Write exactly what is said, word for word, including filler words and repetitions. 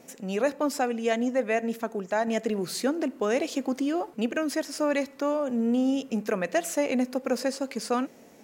Ni responsabilidad, ni deber, ni facultad, ni atribución del Poder Ejecutivo, ni pronunciarse sobre esto, ni intrometerse en estos procesos que son